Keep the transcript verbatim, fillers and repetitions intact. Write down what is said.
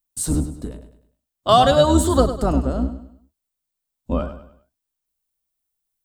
するって、あれは嘘だったのか？おい、